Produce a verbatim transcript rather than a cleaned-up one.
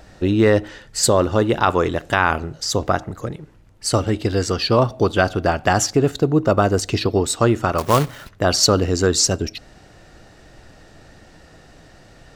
روی سالهای اوایل قرن صحبت میکنیم. سالهایی که رضا شاه قدرت رو در دست گرفته بود و بعد از کش و قوس‌های فراوان در سال هزار و سیصد